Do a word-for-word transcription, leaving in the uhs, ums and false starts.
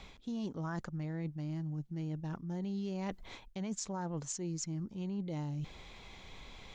He ain't like a married man with me about money yet, and it's liable to seize him any day.